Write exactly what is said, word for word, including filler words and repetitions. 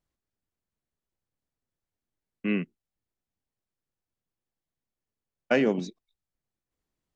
امم. ايوه بالظبط.